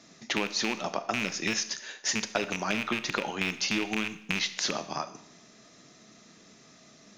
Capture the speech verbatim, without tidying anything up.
Situation aber anders ist, sind allgemeingültige Orientierungen nicht zu erwarten.